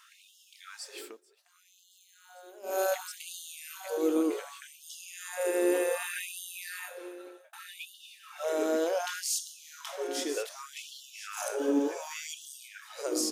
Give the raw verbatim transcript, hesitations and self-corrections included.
dreißig, vierzig.